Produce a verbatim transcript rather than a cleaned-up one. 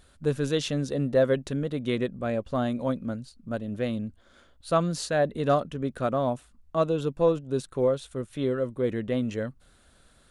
The physicians endeavored to mitigate it by applying ointments, but in vain. Some said it ought to be cut off. Others opposed this course for fear of greater danger.